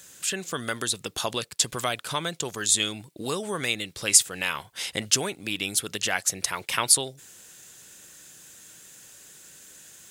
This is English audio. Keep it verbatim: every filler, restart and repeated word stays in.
option for members of the public to provide comment over Zoom will remain in place for now, and joint meetings with the Jackson Town Council